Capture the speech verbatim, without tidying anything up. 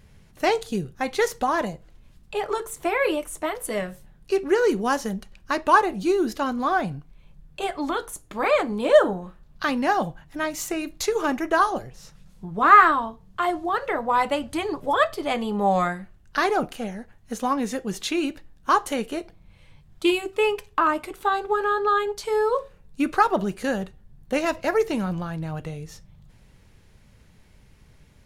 Thank you. I just bought it. It looks very expensive. It really wasn't. I bought it used online. It looks brand new. I know, and I saved two hundred dollars. Wow. I wonder why they didn't want it anymore. I don't care. As long as it was cheap, I'll take it. Do you think I could find one online too? You probably could. They have everything online nowadays.